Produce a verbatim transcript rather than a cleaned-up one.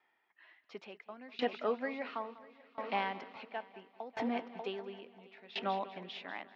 to take ownership over your health and pick up the ultimate daily nutritional insurance.